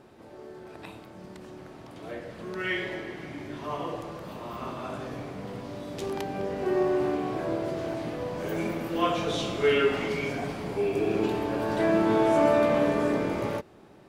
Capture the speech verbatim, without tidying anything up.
Watch us where we go.